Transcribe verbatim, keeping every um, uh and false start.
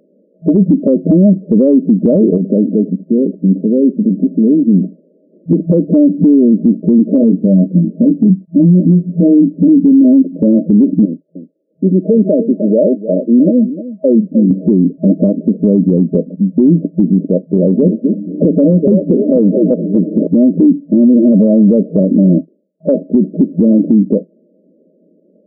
So this is podcast for those who go or don't go to church and for those who are disillusioned. This podcast series is to encourage our conversation and not necessarily change your mind prior to listening. You can contact us as well by email, a b c at access radio dot t v, business dot radio. Click on our Facebook page, Oxford Christianity, and we have our own website now, oxford christianity dot com.